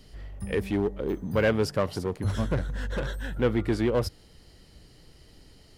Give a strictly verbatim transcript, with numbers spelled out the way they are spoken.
If you, uh, whatever's comfortable. Okay. No, because we also